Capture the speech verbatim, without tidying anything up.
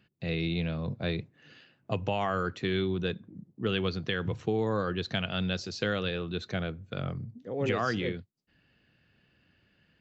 a you know a a bar or two that really wasn't there before, or just kind of unnecessarily, it'll just kind of um, jar you.